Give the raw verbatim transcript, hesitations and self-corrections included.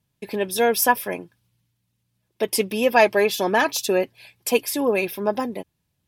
You can observe suffering. But to be a vibrational match to it takes you away from abundance.